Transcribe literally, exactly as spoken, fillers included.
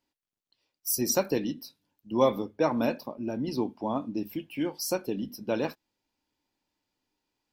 Ces satellites doivent permettre la mise au point des futurs satellites d'alerte.